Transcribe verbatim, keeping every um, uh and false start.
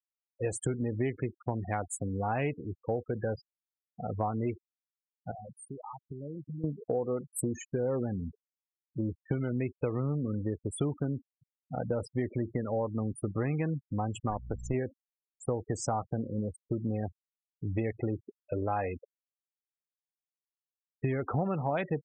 Es tut mir wirklich vom Herzen leid. Ich hoffe, das äh, war nicht äh, zu ablenkend oder zu störend. Ich kümmere mich darum und wir versuchen, äh, das wirklich in Ordnung zu bringen. Manchmal passiert solche Sachen und es tut mir wirklich leid. Wir kommen heute